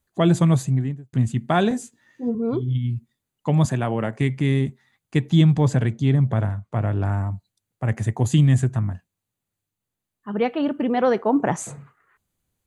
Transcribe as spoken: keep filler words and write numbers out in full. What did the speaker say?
cuáles son los ingredientes principales uh-huh. y cómo se elabora, qué, qué, qué tiempo se requieren para, para, la, para que se cocine ese tamal. Habría que ir primero de compras.